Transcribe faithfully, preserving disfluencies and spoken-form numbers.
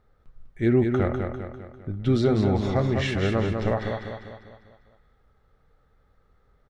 Iruka dduzan n uxxam icban ameṭreḥ.